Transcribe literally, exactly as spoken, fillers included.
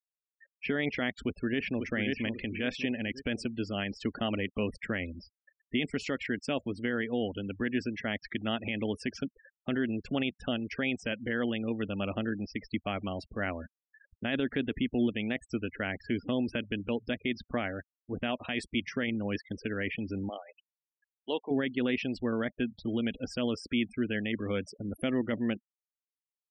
Sharing tracks with traditional trains meant congestion and expensive designs to accommodate both trains. The infrastructure itself was very old, and the bridges and tracks could not handle a six hundred twenty ton train set barreling over them at one hundred sixty-five miles per hour. Neither could the people living next to the tracks, whose homes had been built decades prior, without high-speed train noise considerations in mind. Local regulations were erected to limit Acella's speed through their neighborhoods, and the federal government